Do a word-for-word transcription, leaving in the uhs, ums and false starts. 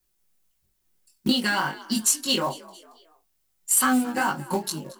にがいちキロ、さんがごキロ。